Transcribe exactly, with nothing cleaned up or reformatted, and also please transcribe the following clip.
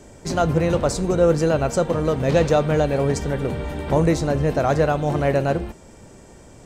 ఆధ్వర్యంలో పశ్చిమ గోదావరి జిల్లా నర్సాపురంలో మెగా జాబ్ మేళా నిర్వహిస్తున్నట్లు ఫౌండేషన్ అధినేత రాజా రామ్మోహన్ నాయుడు అన్నారు.